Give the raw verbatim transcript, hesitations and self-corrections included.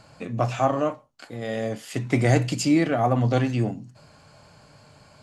بتحرك آه، في اتجاهات كتير على مدار اليوم.